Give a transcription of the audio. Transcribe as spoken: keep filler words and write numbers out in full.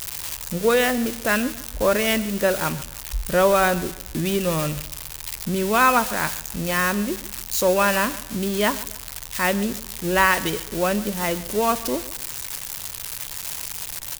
ngoyanmi tan ko rendingal am rawandu wi non mi wawata nyamdi so wana mi ya hami laabe wonde hay goto